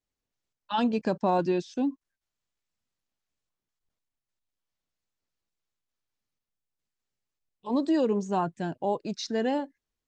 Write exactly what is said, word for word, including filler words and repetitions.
Hangi kapağı diyorsun? Onu diyorum zaten. O içlere